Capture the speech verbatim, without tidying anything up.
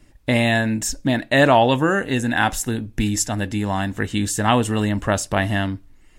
And, man, Ed Oliver is an absolute beast on the D-line for Houston. I was really impressed by him.